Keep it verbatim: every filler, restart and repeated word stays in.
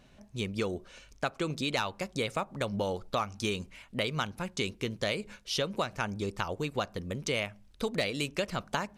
nhiệm vụ, tập trung chỉ đạo các giải pháp đồng bộ, toàn diện, đẩy mạnh phát triển kinh tế, sớm hoàn thành dự thảo quy hoạch tỉnh Bến Tre, thúc đẩy liên kết hợp tác,